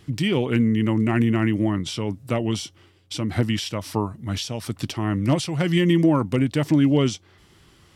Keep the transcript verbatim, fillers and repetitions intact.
deal in, you know, ninety, ninety-one. So that was some heavy stuff for myself at the time. Not so heavy anymore, but it definitely was